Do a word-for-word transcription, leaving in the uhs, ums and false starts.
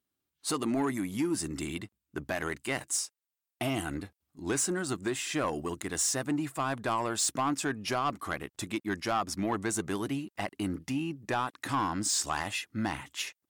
So the more you use Indeed, the better it gets. And listeners of this show will get a seventy-five dollars sponsored job credit to get your jobs more visibility at Indeed.com slash match.